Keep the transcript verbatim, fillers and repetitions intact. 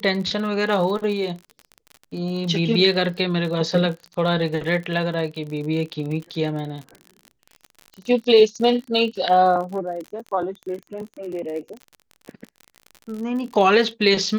Tension वगैरह हो रही है कि बीबीए करके मेरे को ऐसा लग थोड़ा रिग्रेट लग रहा है कि बीबीए क्यों ही किया मैंने। क्यों प्लेसमेंट नहीं आ, हो रहा है क्या? कॉलेज प्लेसमेंट नहीं दे रहा है क्या? नहीं नहीं कॉलेज प्लेसमेंट